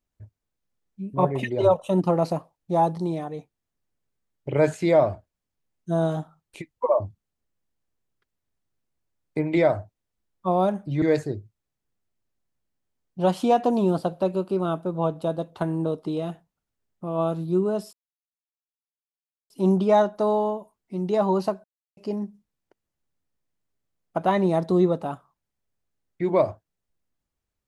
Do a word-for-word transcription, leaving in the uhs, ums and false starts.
Not option India. They, option थोड़ा सा याद नहीं आ रही। रसिया, हाँ। क्यूबा, इंडिया, और यूएसए। रशिया तो नहीं हो सकता क्योंकि वहां पे बहुत ज्यादा ठंड होती है। और यूएस, इंडिया तो, इंडिया हो सकता है लेकिन पता नहीं यार, तू ही बता। क्यूबा।